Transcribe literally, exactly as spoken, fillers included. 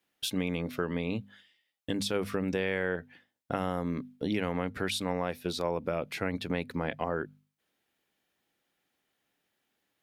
meaning for me. And so from there, um, you know, my personal life is all about trying to make my art